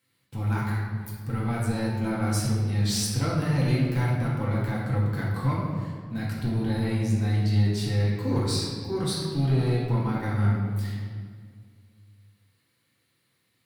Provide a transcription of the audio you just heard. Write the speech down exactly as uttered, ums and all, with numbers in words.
Polaka. Prowadzę dla Was również stronę rynkarta polaka kropka com, na której znajdziecie kurs, kurs, który pomaga Wam